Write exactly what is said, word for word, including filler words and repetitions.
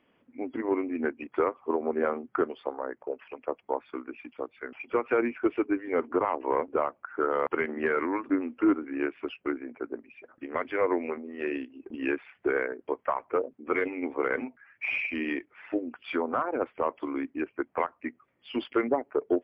În primul rând inedită. România încă nu s-a mai confruntat cu astfel de situație. Situația riscă să devină gravă dacă premierul întârzie să-și prezinte demisia. Imaginea României este pătată, vrem nu vrem, și funcționarea statului este practic suspendată. O